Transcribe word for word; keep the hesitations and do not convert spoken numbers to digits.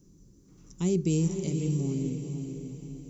I bathe every morning.